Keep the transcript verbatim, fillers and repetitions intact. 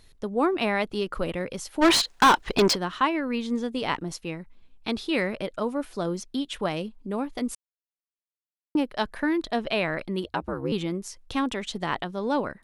The warm air at the equator is forced up into the higher regions of the atmosphere, and here it overflows each way, north and south, a current of air in the upper regions counter to that of the lower.